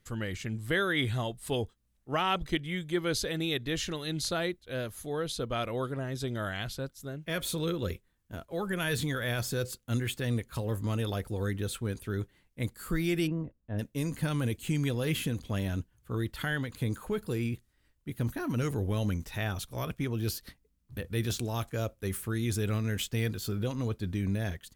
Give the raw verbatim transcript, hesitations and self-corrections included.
information. Very helpful. Rob, could you give us any additional insight uh, for us about organizing our assets then? Absolutely. Uh, organizing your assets, understanding the color of money like Lori just went through, and creating an income and accumulation plan for retirement can quickly become kind of an overwhelming task. A lot of people just, they just lock up, they freeze, they don't understand it, so they don't know what to do next.